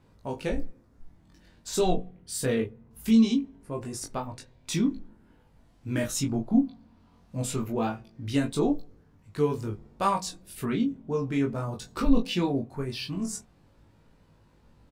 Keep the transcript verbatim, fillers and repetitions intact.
Okay? So, c'est fini for this part two. Merci beaucoup. On se voit bientôt, because the part three will be about colloquial questions.